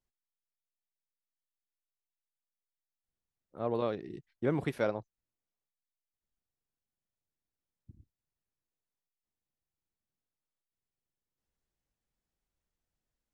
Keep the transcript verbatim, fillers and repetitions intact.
اه الموضوع ي- يبان مخيف فعلا اه.